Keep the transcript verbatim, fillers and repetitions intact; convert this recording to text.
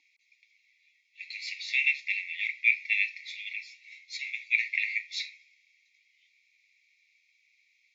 Las concepciones de la mayor parte de estas obras son mejores que la ejecución.